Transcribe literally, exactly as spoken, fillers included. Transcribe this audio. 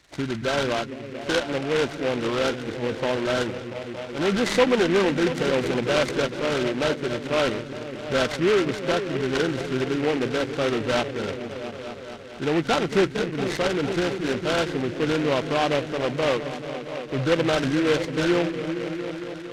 to the daylight, fitting the width one direction so it's automatic. And there's just so many little details in a bass-cut trailer that make it a trailer that's really respected in the industry to be one of the best trailers out there. You know, we kind of took into the same intensity and passion we put into our products on our boats. We built them out of U S steel.